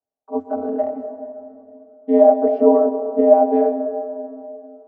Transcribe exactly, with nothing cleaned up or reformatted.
Some of that. Yeah, for sure. Yeah, there.